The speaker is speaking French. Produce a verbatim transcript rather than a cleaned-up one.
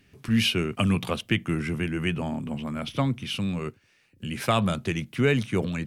Plus euh, un autre aspect que je vais lever dans, dans un instant, qui sont euh, les femmes intellectuelles qui auront été